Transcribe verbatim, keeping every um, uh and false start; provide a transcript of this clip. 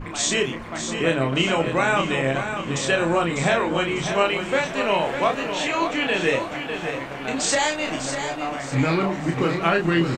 City. You know, Nino Brown there, instead of running heroin, he's running fentanyl while the children are there. Insanity. Now, let me, because I raised